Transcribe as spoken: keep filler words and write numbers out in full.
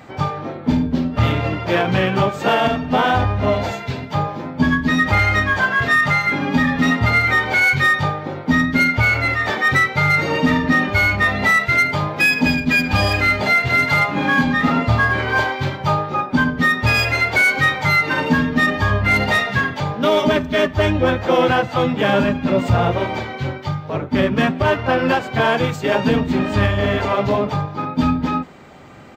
Límpiame los zapatos. No ves que tengo el corazón ya destrozado, porque me faltan las caricias de un sincero amor.